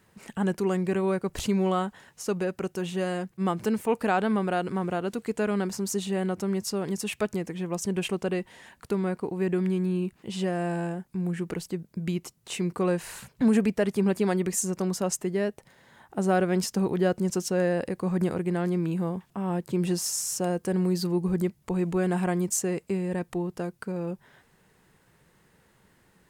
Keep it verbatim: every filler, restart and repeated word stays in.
Anetu Langerovou jako přijmula sobě, protože mám ten folk ráda, mám ráda, mám ráda tu kytaru, nemyslím si, že je na tom něco, něco špatně, takže vlastně došlo tady k tomu jako uvědomění, že můžu prostě být čímkoliv, můžu být tady tímhletím, ani bych se za to musela stydět a zároveň z toho udělat něco, co je jako hodně originálně mýho. A tím, že se ten můj zvuk hodně pohybuje na hranici i rapu, tak